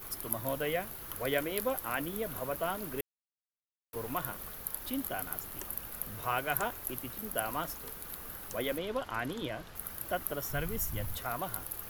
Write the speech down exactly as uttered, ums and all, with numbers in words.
अस्तु महोदय, वयमेव आनीय भवतां गृहे कुर्मः, चिन्ता नास्ति। भागः इति चिन्ता मास्तु, वयमेव आनीय तत्र सर्विस् यच्छामः।